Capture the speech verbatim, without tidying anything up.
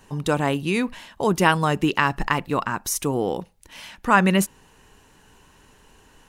dot a u or download the app at your app store. Prime Minister